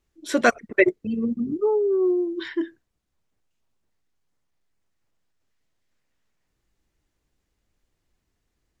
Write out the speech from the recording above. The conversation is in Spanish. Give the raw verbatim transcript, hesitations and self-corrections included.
Eso tan expresivo. No.